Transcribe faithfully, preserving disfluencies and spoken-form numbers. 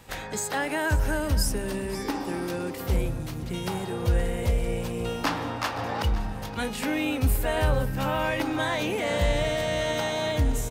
As I got closer, the road faded away. My dream fell apart in my head.